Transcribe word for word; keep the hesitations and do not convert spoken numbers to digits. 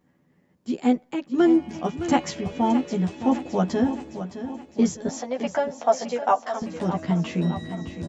The enactment of tax reform in the fourth quarter is a significant positive outcome for the country.